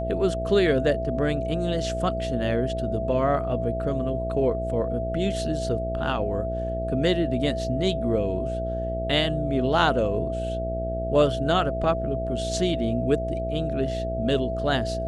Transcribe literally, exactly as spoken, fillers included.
It was clear that to bring English functionaries to the bar of a criminal court for abuses of power committed against Negroes and mulattoes was not a popular proceeding with the English middle classes.